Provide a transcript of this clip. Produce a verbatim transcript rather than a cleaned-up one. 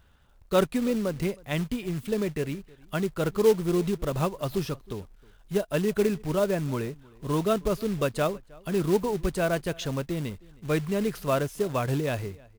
कर्क्युमिनमध्ये anti inflammatory आणि कर्करोगविरोधी प्रभाव असू शकतो. या अलीकडील पुराव्यांमुळे रोगांपासून बचाव आणि रोगउपचाराच्या क्षमतेने वैज्ञानिक स्वारस्य वाढले आहे.